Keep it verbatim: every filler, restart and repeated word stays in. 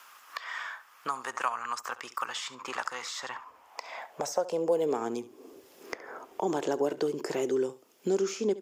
Non vedrò la nostra piccola scintilla crescere, ma so che è in buone mani. Omar la guardò incredulo, non riuscì neppure